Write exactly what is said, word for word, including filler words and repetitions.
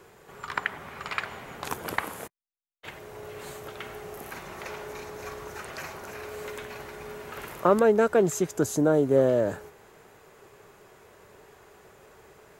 あんまり中にシフトしないで、